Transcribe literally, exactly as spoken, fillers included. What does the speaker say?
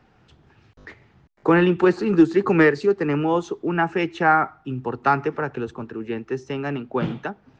Con el impuesto de industria y comercio tenemos una fecha importante para que los contribuyentes tengan en cuenta.